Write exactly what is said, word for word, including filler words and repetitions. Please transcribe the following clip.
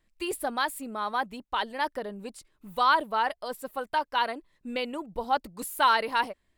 ਤੀਹ ਸਮਾਂ ਸੀਮਾਵਾਂ ਦੀ ਪਾਲਣਾ ਕਰਨ ਵਿੱਚ ਵਾਰ ਵਾਰ ਅਸਫ਼ਲਤਾ ਕਾਰਨ ਮੈਨੂੰ ਬਹੁਤ ਗੁੱਸਾ ਆ ਰਿਹਾ ਹੈ